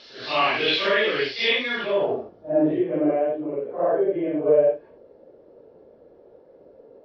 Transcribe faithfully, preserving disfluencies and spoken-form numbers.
Fine. This trailer is ten years old. And as you can imagine, with the carpet being wet,